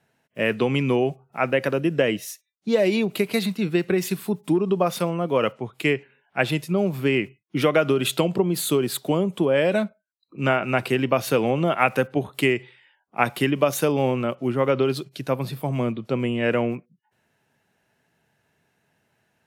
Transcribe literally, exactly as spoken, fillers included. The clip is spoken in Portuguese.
é, dominou a década de dez. E aí, o que é que a gente vê para esse futuro do Barcelona agora? Porque a gente não vê jogadores tão promissores quanto era na, naquele Barcelona, até porque aquele Barcelona, os jogadores que estavam se formando também eram